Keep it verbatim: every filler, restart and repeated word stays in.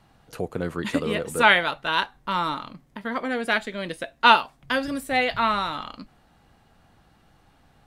talking over each other yeah, a little bit. Sorry about that. Um, I forgot what I was actually going to say. Oh, I was going to say, um,